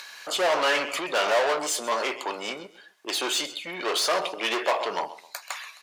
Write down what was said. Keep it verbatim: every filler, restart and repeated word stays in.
Entièrement inclus dans l'arrondissement éponyme et se situe au centre du département.